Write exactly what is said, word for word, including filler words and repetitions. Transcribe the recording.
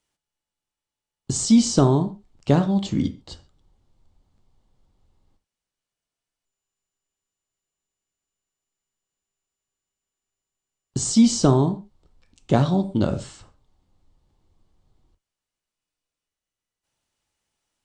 six cent quarante-huit. six cent quarante-neuf.